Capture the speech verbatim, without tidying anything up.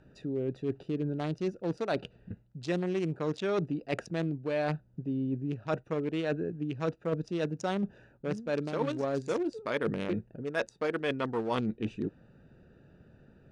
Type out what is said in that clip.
to a, to a kid in the nineties. Also, like generally in culture, the X-Men were the the hot property at the, the hot property at the time, where Spider-Man so was, was so was Spider-Man. I mean, that's Spider-Man number one issue.